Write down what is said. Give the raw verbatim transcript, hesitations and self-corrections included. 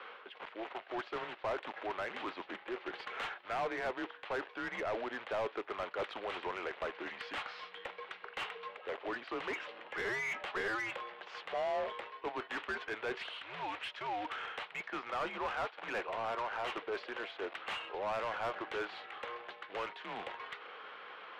Before from four seventy-five to four ninety was a big difference. Now they have it five thirty. I wouldn't doubt that the Nankatsu one is only like five thirty-six, five forty. So it makes very, very small of a difference, and that's huge too, because now you don't have to be like, oh, I don't have the best intercept, oh, I don't have the best one two.